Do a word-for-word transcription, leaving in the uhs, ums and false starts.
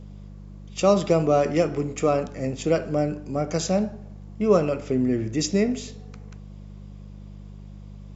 Charles Gamba, Yap Boon Chuan and Suratman Markasan. You are not familiar with these names?